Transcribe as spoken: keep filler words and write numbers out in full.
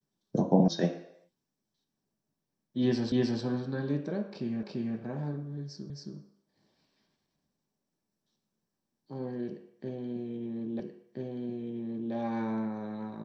o cómo sé. Y eso, y eso solo es una letra, qué, qué raro eso, eso. A ver, eh, la, eh, la